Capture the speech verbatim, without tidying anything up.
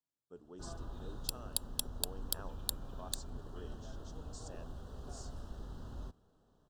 but wasted no time going out and crossing the bridge to the sand pits.